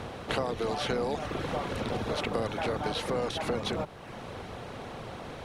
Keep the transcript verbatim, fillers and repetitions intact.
Carville's Hill, just about to jump his first fencing.